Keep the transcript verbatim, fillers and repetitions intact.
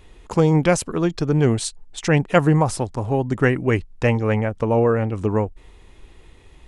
Clinging desperately to the noose, strained every muscle to hold the great weight dangling at the lower end of the rope.